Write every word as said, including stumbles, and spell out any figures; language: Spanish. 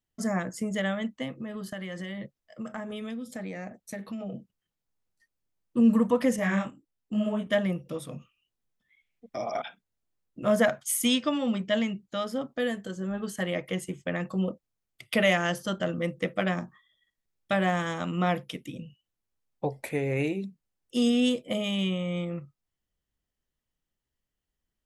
O sea, sinceramente me gustaría ser, a mí me gustaría ser como un grupo que sea muy talentoso. Ah. O sea, sí como muy talentoso, pero entonces me gustaría que sí fueran como creadas totalmente para, para marketing. Ok. Y, eh,